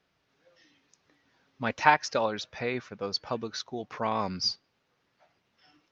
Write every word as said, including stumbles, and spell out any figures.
My tax dollars pay for those public school proms.